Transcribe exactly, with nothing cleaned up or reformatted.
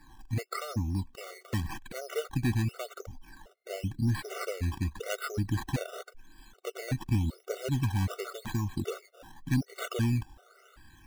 McComb looked at him, investigated his hospital, and Mister Friend was actually discharged. But the next moment, the head of the hospital himself again, and exclaimed,